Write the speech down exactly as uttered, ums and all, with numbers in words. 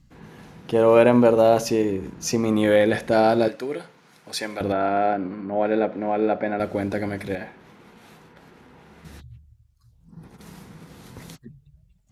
Quiero ver en verdad si, si mi nivel está a la altura o si en verdad no vale la, no vale la pena la cuenta que me creé.